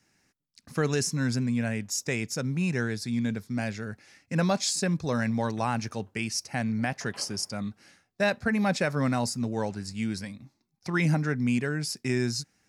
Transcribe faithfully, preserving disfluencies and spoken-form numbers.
For listeners in the United States, a meter is a unit of measure in a much simpler and more logical base ten metric system that pretty much everyone else in the world is using. three hundred meters is